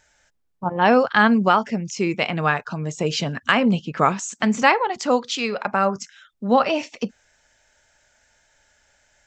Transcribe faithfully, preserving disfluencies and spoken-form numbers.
Hello and welcome to the Inner Work Conversation. I'm Nikki Cross, and today I want to talk to you about what if it